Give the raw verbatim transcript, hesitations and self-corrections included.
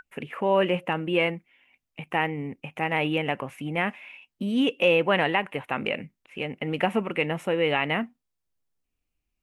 frijoles también están, están ahí en la cocina. Y eh, bueno, lácteos también, ¿sí? En, en mi caso, porque no soy vegana,